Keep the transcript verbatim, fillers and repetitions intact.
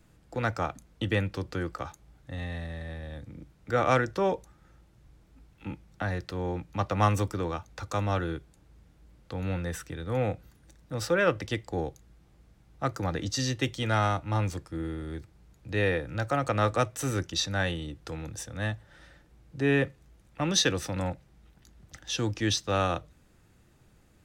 こうなんかイベントというか、えー、があると、えーと、また満足度が高まると思うんですけれども、でもそれだって結構あくまで一時的な満足でなかなか長続きしないと思うんですよね。で、まあ、むしろその昇給した